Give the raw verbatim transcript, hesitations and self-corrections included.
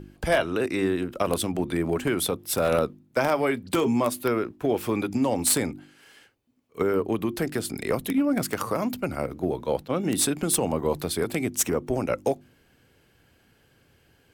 Pell i alla som bodde i vårt hus att så här, det här var ju dummaste påfundet någonsin. Och då tänkte jag så, jag tycker det var ganska skönt med den här gågatan. Det var mysigt med en sommargata så jag tänker inte skriva på den där. Och